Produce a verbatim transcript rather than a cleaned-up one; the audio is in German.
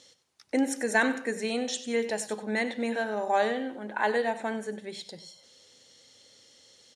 Insgesamt gesehen spielt das Dokument mehrere Rollen und alle davon sind wichtig.